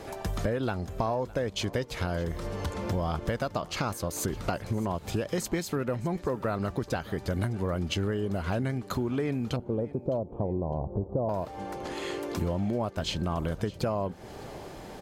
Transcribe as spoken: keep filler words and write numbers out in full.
bé làng bao tê chữ tê chạy và bé ta tạo cha sọ sự tại nụ nọ thì ét bê ét Radio mong program là cô trả khởi cho năng voluntary là hãy năng khu lên cho lấy cái cho thầu lò cái cho vừa mua tại chỉ nàoเลยcái cho